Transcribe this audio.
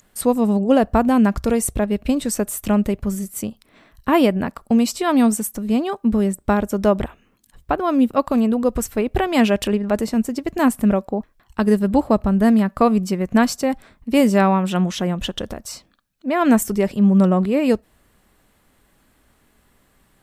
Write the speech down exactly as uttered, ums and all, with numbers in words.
Słowo w ogóle pada na którejś z prawie pięciuset stron tej pozycji. A jednak umieściłam ją w zestawieniu, bo jest bardzo dobra. Wpadła mi w oko niedługo po swojej premierze, czyli w dwa tysiące dziewiętnastym roku, a gdy wybuchła pandemia kowid dziewiętnaście, wiedziałam, że muszę ją przeczytać. Miałam na studiach immunologię i od